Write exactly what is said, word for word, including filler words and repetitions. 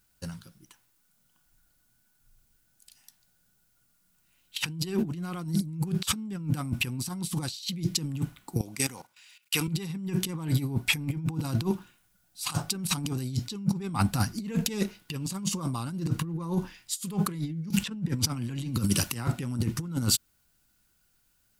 되는 겁니다. 현재 우리나라는 인구 천 명당 병상수가 십이 점 육오 개로 경제협력개발기구 평균보다도 사 점 삼 개보다 이 점 구 배 많다. 이렇게 병상수가 많은데도 불구하고 수도권에 육천 병상을 늘린 겁니다. 대학병원들 분원을